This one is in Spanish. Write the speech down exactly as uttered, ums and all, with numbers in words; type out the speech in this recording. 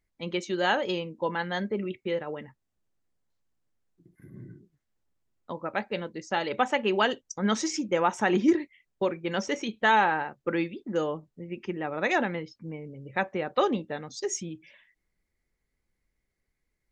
¿En qué ciudad? En Comandante Luis Piedrabuena. O capaz que no te sale. Pasa que igual, no sé si te va a salir, porque no sé si está prohibido. Es que la verdad que ahora me, me, me dejaste atónita. No sé si...